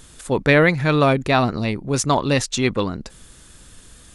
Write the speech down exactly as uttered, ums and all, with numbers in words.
for bearing her load gallantly, was not less jubilant.